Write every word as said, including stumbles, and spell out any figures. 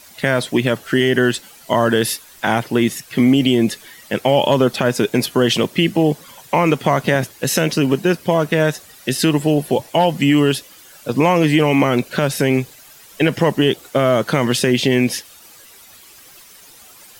cast, we have creators, artists, athletes, comedians, and all other types of inspirational people on the podcast. Essentially, with this podcast, it's suitable for all viewers as long as you don't mind cussing, inappropriate uh, conversations,